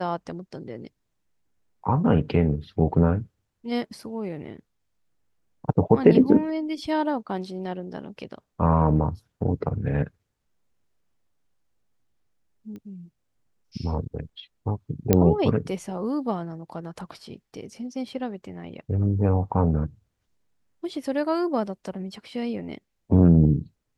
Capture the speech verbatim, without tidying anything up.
たって思ったんだよね。あんなんいけんのすごくない？ね、すごいよね。あとホまあ、日テルず、本円で支払う感じになるんだろうけど。ああ、まあ、そうだね。うんうん。まあね、近くでもハワイっこれ、てさ、ウーバーなのかな、タクシーって。全然調べてないや。全然わかんない。もしそれがウーバーだったらめちゃくちゃいいよね。うん。